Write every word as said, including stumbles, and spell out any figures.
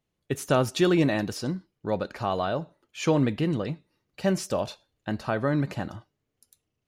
It stars Gillian Anderson, Robert Carlyle, Sean McGinley, Ken Stott, and Tyrone McKenna.